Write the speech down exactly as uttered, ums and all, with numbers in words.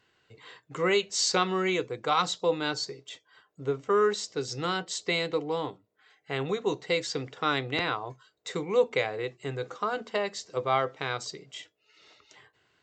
Great summary of the gospel message. The verse does not stand alone, and we will take some time now to look at it in the context of our passage.